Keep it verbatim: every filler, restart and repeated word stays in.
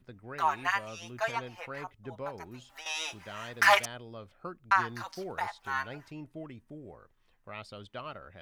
the grave of Lieutenant Frank DuBose, who died in the Battle of Hurtgen Forest in nineteen forty-four. Grasso's daughter had